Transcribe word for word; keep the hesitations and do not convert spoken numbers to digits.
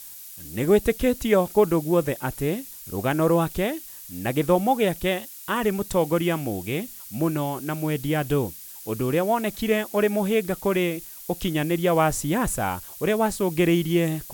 Nĩgwĩtĩkĩtio kũndũ guothe atĩ rũgano rwake na gĩthomo gĩake arĩ mũtongoria mũũgĩ mũno na mwendia andũ, ũndũ ũrĩa wonekire ũrĩ mũhĩnga kũrĩ ũkinyanĩria wa siasa ũrĩa wacũngĩrĩirie